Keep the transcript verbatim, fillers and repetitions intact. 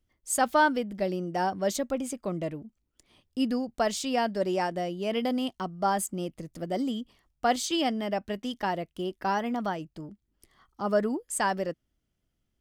ಸಫಾವಿದ್‌ಗಳಿಂದ ವಶಪಡಿಸಿಕೊಂಡರು, ಇದು ಪರ್ಷಿಯಾ ದೊರೆಯಾದ ಎರಡನೇ ಅಬ್ಬಾಸ್ ನೇತೃತ್ವದಲ್ಲಿ ಪರ್ಷಿಯನ್ನರ ಪ್ರತೀಕಾರಕ್ಕೆ ಕಾರಣವಾಯಿತು, ಅವರು ಸಾವಿರದ